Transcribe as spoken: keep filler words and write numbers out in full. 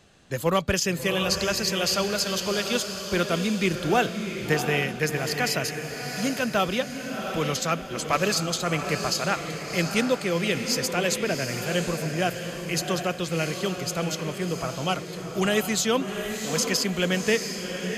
De forma presencial en las clases, en las aulas, en los colegios, pero también virtual, desde, desde las casas. Y en Cantabria, pues los, los padres no saben qué pasará. Entiendo que o bien se está a la espera de analizar en profundidad estos datos de la región que estamos conociendo para tomar una decisión, o es que simplemente